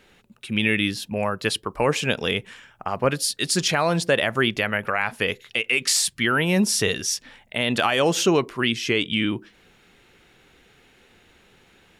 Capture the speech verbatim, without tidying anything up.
communities more disproportionately. Uh, but it's it's a challenge that every demographic experiences. And I also appreciate you